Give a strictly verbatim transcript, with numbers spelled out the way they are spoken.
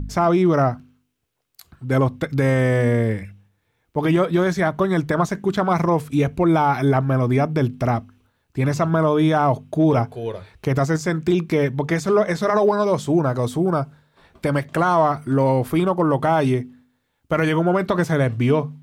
esa vibra de los... Te- de Porque yo, yo decía, coño, el tema se escucha más rough y es por la, las melodías del trap. Tiene esas melodías oscuras Oscura. que te hacen sentir que... Porque eso, es lo, eso era lo bueno de Ozuna, que Ozuna te mezclaba lo fino con lo calle, pero llegó un momento que se desvió.